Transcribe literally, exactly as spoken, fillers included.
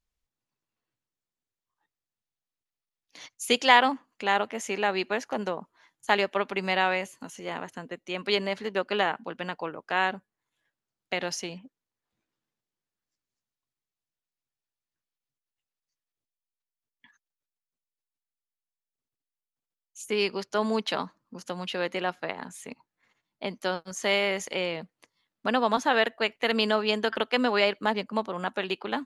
Sí, claro, claro que sí, la vi, pues, cuando salió por primera vez, hace ya bastante tiempo, y en Netflix veo que la vuelven a colocar, pero sí. Sí, gustó mucho, gustó mucho Betty la Fea, sí. Entonces, eh, bueno, vamos a ver qué termino viendo. Creo que me voy a ir más bien como por una película,